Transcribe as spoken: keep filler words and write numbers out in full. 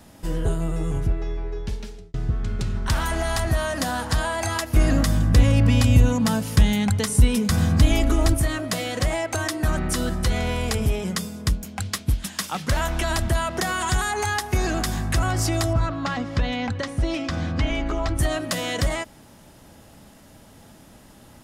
love. Ah la la la, I love you, baby, you my fantasy. Nigunzembereba not today. Abracadabra, I love you, cause you are my fantasy.